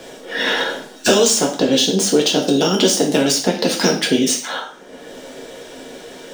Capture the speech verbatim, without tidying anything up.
Those subdivisions which are the largest in their respective countries